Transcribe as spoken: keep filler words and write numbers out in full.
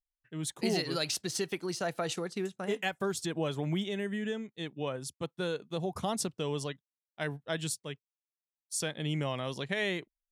It was cool. Is it like specifically sci-fi shorts he was playing? It, at first it was. When we interviewed him, it was. But the, the whole concept though was like, I I just like sent an email and I was like, hey,